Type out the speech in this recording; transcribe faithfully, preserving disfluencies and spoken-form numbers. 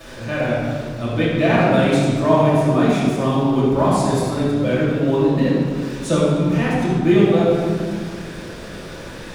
Had a, a big database to draw information from would process things better than one that didn't. So you have to build up